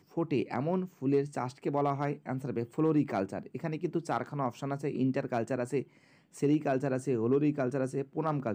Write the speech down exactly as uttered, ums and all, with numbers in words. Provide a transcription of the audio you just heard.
ফোটে এমন ফুলের চাষকে বলা হয়? অ্যান্সার হবে ফ্লোরিকালচার। এখানে কিন্তু চারখানা অপশান আছে, ইন্টার কালচার আছে, সেরিকালচার আছে, হোলোরিকালচার আছে, পোনাম কালচার